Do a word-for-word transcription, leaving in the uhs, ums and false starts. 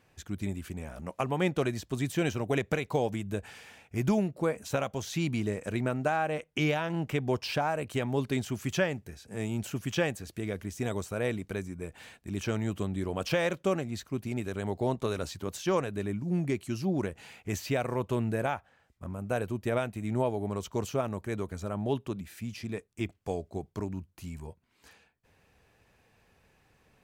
scrutini di fine anno. Al momento le disposizioni sono quelle pre-Covid e dunque sarà possibile rimandare e anche bocciare chi ha molte insufficienze, eh, insufficienze, spiega Cristina Costarelli, preside del Liceo Newton di Roma. Certo, negli scrutini terremo conto della situazione, delle lunghe chiusure e si arrotonderà, ma mandare tutti avanti di nuovo come lo scorso anno credo che sarà molto difficile e poco produttivo.